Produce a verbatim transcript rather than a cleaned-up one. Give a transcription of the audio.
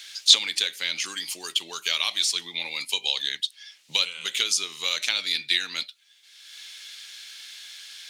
so many Tech fans rooting for it to work out. Obviously, we want to win football games, but yeah. because of uh, kind of the endearment